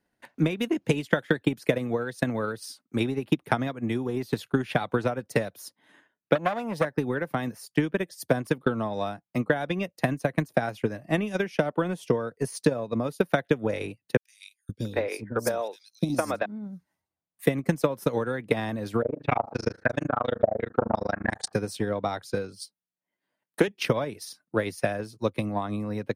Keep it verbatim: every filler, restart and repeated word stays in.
Maybe the pay structure keeps getting worse and worse. Maybe they keep coming up with new ways to screw shoppers out of tips. But knowing exactly where to find the stupid, expensive granola and grabbing it ten seconds faster than any other shopper in the store is still the most effective way to pay her bills. Pay her bills. Some of them. Mm. Finn consults the order again as Ray tosses a seven dollar bag of granola next to the cereal boxes. Good choice, Ray says, looking longingly at the